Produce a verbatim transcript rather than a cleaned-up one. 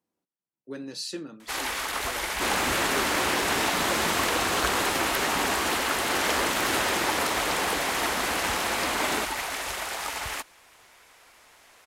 when the simum